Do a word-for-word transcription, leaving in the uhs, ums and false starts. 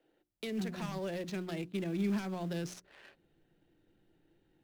into mm-hmm. college and like, you know, you have all this